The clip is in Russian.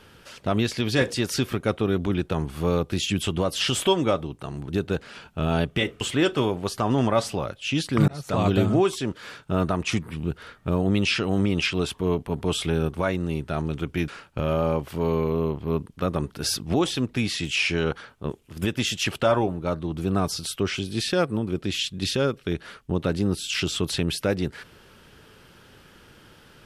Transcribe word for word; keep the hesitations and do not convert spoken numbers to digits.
Там, если взять те цифры, которые были там в тысяча девятьсот двадцать шестом году, там где-то э, пять после этого в основном росла численность, росла, там были восемь, э, там чуть уменьш, уменьшилась по, по, после войны, там, это, э, в, да, там восемь тысяч, э, в две тысячи втором году двенадцать тысяч сто шестьдесят, ну, две тысячи десятый вот одиннадцать тысяч шестьсот семьдесят один.